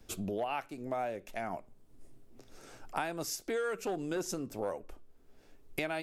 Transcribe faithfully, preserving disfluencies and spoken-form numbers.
blocking my account. I am a spiritual misanthrope, and I